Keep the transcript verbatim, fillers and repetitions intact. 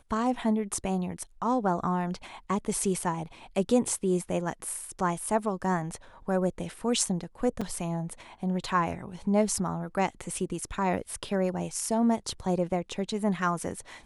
five hundred Spaniards, all well armed, at the seaside. Against these they let fly several guns, wherewith they forced them to quit the sands and retire, with no small regret to see these pirates carry away so much plate of their churches and houses,